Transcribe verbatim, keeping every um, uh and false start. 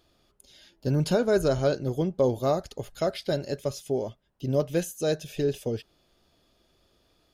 Der nun teilweise erhaltene Rundbau ragt auf Kragsteinen etwas vor, die Nordwestseite fehlt vollständig.